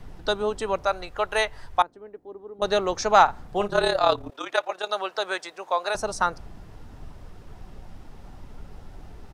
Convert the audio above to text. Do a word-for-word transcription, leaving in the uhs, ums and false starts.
मुलतवी होची बर्तमान निकट रे पाँच मिनिट पूर्व मध्य लोकसभा पुन थरे दुईटा पर्यंत मुलतवी होची जो कांग्रेस र